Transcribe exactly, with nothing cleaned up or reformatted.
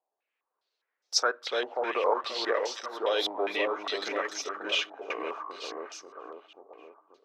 Zeitgleich wurde auch die Jagd auf Eigenbewohner entwickelt.